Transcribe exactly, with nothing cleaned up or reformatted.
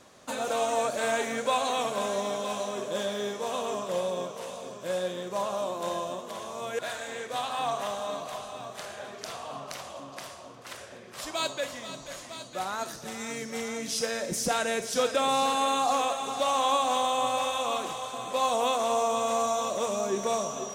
وقتی میشه سرت جدا وای وای وای